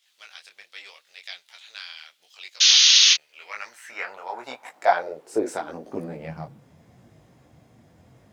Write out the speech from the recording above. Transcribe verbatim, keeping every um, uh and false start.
มันอาจจะเป็นประโยชน์ในการพัฒนาบุคลิกภาพของคุณหรือว่าน้ำเสียงหรือว่าวิธีการสื่อสารของคุณอะไรอย่างเงี้ยครับ